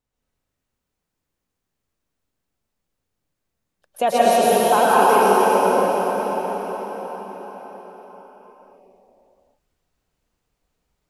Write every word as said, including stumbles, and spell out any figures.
Você acha que isso tem impacto?